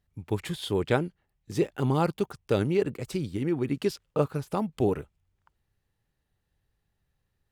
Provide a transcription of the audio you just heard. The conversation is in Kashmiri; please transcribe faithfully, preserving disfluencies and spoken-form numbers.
بہٕ چھس سونچان ز عمارتک تعمیر گژھ ییٚمہ ؤریہ کس ٲخرس تام پُورٕ۔